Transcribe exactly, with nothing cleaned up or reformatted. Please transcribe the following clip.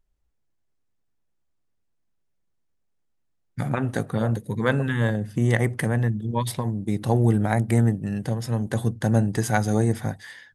فهمتك فهمتك وكمان في عيب كمان ان هو اصلا بيطول معاك جامد، ان انت مثلا بتاخد تمن تسع زوايا،